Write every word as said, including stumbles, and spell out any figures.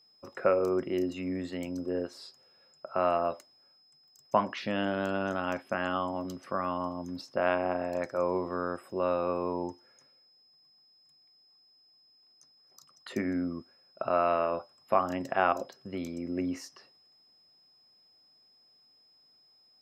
code is using this uh, function I found from Stack Overflow to uh, find out the least